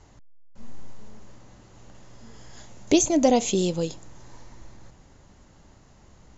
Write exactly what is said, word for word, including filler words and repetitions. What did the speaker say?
песня дорофеевой